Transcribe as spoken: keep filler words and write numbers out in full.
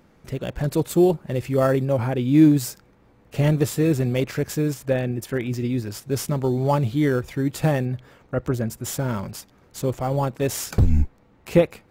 take my pencil tool, and if you already know how to use canvases and matrices, then it's very easy to use this. This number one here through ten represents the sounds. So if I want this kick